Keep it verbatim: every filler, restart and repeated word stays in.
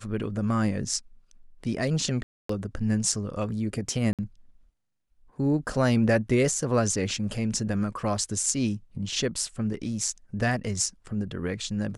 alphabet of the Mayas, the ancient people of the peninsula of Yucatan, who claimed that their civilization came to them across the sea in ships from the east, that is, from the direction of